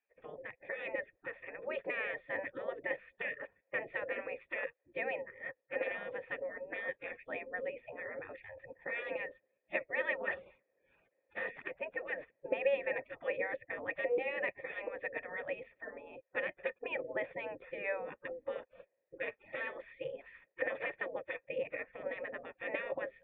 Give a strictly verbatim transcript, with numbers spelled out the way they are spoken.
that crying is this kind of weakness and all of this stuff. And so then we stop doing that, and then all of a sudden we're not actually releasing our emotions. And crying is, it really was, I think it was maybe even a couple of years ago, like I knew that crying was a good release for me, but it took me listening to a book by Kyle Cease, and I'll have to look up the actual name of the book. I know it was